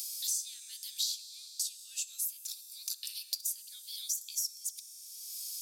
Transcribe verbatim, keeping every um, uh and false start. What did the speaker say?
Merci à Madame Chiron qui rejoint cette rencontre avec toute sa bienveillance et son esprit.